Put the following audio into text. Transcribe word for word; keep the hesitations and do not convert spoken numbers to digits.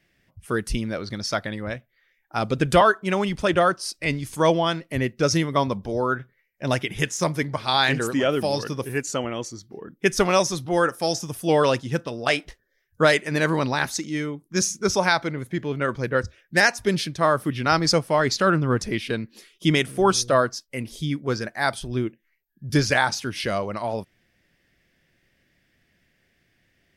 for a team that was going to suck anyway. Uh, but the dart, you know, when you play darts and you throw one and it doesn't even go on the board and like it hits something behind it's or it the like other falls board. to the, it hits someone else's board, hits someone else's board. It falls to the floor. Like you hit the light, right? And then everyone laughs at you. This, this will happen with people who've never played darts. That's been Shintaro Fujinami so far. He started in the rotation. He made four starts and he was an absolute disaster show in all of